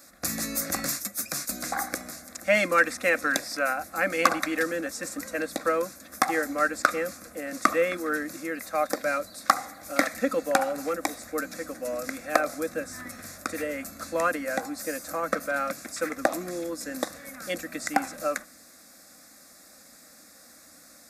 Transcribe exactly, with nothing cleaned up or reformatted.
Hey Martis Campers, uh, I'm Andy Biederman, Assistant Tennis Pro here at Martis Camp, and today we're here to talk about uh, pickleball, the wonderful sport of pickleball. And we have with us today Claudia, who's going to talk about some of the rules and intricacies of